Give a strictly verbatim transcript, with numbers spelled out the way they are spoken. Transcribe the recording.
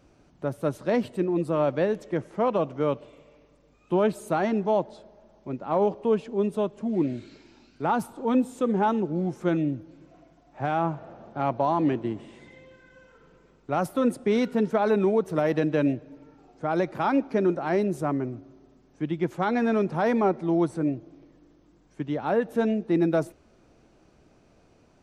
dass das Recht in unserer Welt gefördert wird durch sein Wort und auch durch unser Tun. Lasst uns zum Herrn rufen: Herr, erbarme dich. Lasst uns beten für alle Notleidenden, für alle Kranken und Einsamen, für die Gefangenen und Heimatlosen, für die Alten, denen das